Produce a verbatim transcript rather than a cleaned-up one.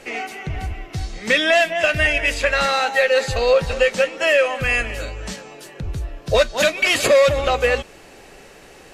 मिले तो नहीं विछड़ा जेड़े सोच दे गंदे होवें ओ चंगी सोच दा बेल